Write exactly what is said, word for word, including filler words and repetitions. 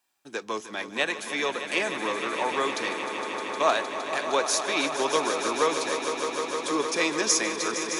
that both magnetic field and rotor are rotating. But at what speed will the rotor rotate? To obtain this answer,